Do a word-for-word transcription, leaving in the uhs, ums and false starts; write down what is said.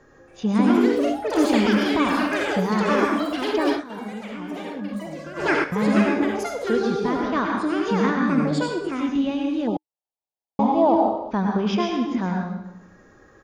亲爱的，就像明白，亲爱的，账号为财富，亲爱的，索取发票，请按 C D N 业务六返回上一层。